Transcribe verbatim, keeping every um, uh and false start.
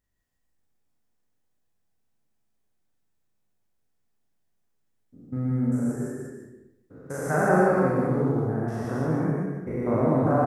امم بس بس انا عايز اقول لك ان برضه يعني الثانوي القانون بتاعه